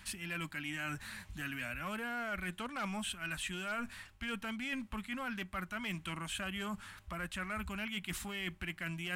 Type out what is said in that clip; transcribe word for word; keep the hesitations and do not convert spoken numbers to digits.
en la localidad de Alvear. Ahora retornamos a la ciudad, pero también, ¿por qué no?, al departamento Rosario, para charlar con alguien que fue precandidato